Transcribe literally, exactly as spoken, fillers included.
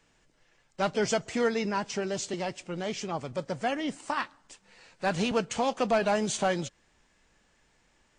that there's a purely naturalistic explanation of it. But the very fact that he would talk about Einstein's